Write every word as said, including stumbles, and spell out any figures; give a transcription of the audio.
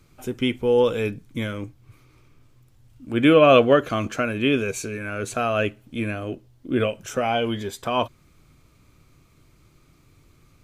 to people. It, you know, we do a lot of work on trying to do this. You know, it's not like, you know, we don't try, we just talk.